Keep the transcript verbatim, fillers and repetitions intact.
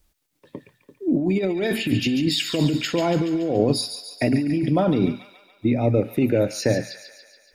"We are refugees from the tribal wars and we need money," the other figure said.